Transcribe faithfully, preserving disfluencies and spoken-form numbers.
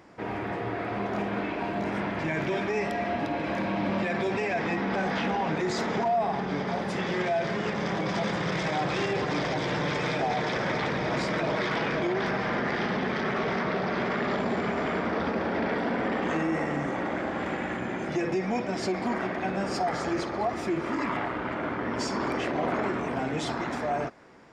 qui a donné, qui a donné à des tas de gens l'espoir de continuer à vivre, de continuer à rire, de continuer à, à se taper dans le dos. Et il y a des mots d'un seul coup qui prennent un sens. L'espoir fait vivre. C'est vachement vrai, il y a un esprit de frère.